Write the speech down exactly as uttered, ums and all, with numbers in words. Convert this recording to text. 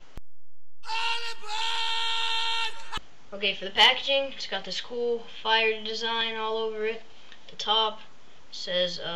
Okay, for the packaging, it's got this cool fire design all over it. The top says uh,